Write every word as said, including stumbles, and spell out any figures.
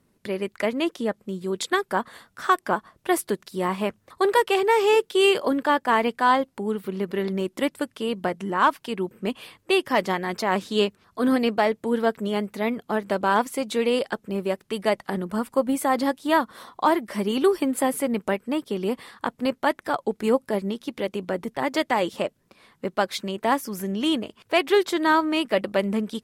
प्रेरित करने की अपनी योजना का खाका प्रस्तुत किया है। उनका कहना है कि उनका कार्यकाल पूर्व लिबरल नेतृत्व के बदलाव के रूप में देखा जाना चाहिए। उन्होंने बलपूर्वक नियंत्रण और दबाव से जुड़े अपने व्यक्तिगत अनुभव को भी साझा किया और घरेलू हिंसा से निपटने के लिए अपने पद का उपयोग करने की प्रतिबद्धता जताई है। विपक्ष नेता सुजन ली ने फेडरल चुनाव में गठबंधन की